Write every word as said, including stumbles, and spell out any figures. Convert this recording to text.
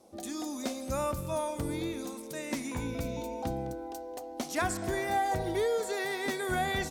Doing a for real thing. Just create music.